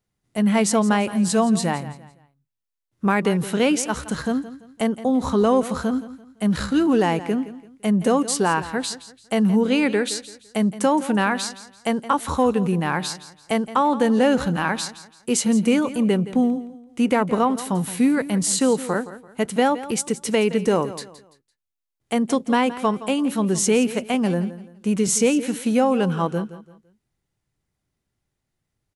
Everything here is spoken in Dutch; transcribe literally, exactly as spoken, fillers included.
En hij zal mij een zoon zijn. Maar den vreesachtigen, en ongelovigen, en gruwelijken, en doodslagers, en hoereerders, en tovenaars, en afgodendienaars, en al den leugenaars, is hun deel in den poel, die daar brandt van vuur en sulfer, hetwelk is de tweede dood. En tot mij kwam een van de zeven engelen, die de zeven violen hadden,